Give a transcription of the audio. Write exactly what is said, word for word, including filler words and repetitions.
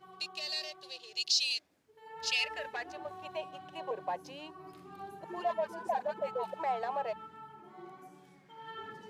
पिक्याला रे तुवें ही रिक्षीत शेअर करपाची मग कितें इतली भरपाची पुरो बसून सादो थंय मेळना मरे.